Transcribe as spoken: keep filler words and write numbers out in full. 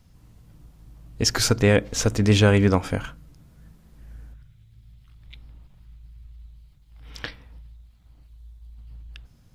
Est-ce que ça t'est, ça t'est déjà arrivé d'en faire?